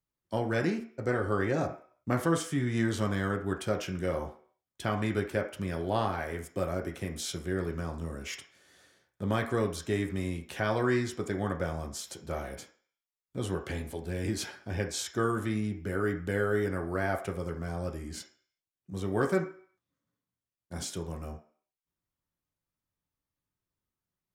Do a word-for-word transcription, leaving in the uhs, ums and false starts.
Already? I better hurry up. My first few years on Arid were touch and go. Talmiba kept me alive, but I became severely malnourished. The microbes gave me calories, but they weren't a balanced diet. Those were painful days. I had scurvy, beriberi, and a raft of other maladies. Was it worth it? I still don't know.